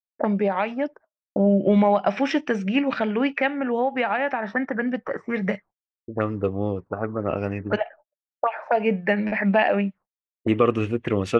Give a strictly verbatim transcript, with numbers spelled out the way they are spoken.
كان بيعيط و- وما وقفوش التسجيل وخلوه يكمل وهو بيعيط علشان تبان بالتأثير ده. جامدة موت، بحب أنا الأغاني دي. لا، تحفة جدا، بحبها قوي. في برضه تتر مشهد